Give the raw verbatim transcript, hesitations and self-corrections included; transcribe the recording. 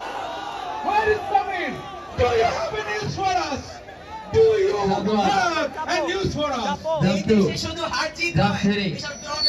Where is Samir? Do you have a news for us? Do you have a news for us? Jump two. Jump three.